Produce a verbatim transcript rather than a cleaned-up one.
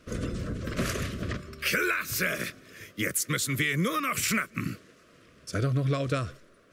Klasse! Jetzt müssen wir ihn nur noch schnappen. Sei doch noch lauter.